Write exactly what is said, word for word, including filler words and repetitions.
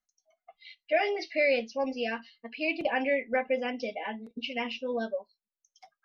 During this period Swansea appeared to be underrepresented at an international level.